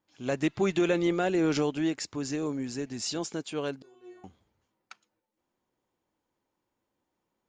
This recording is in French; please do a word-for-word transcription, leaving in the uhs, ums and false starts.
La dépouille de l'animal est aujourd'hui exposée au musée des sciences naturelles d'Orléans.